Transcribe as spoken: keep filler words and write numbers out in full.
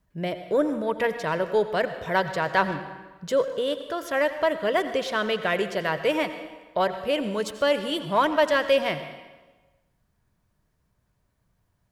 मैं उन मोटर चालकों पर भड़क जाता हूँ जो एक तो सड़क पर गलत दिशा में गाड़ी चलाते हैं और फिर मुझ पर ही हॉर्न बजाते हैं।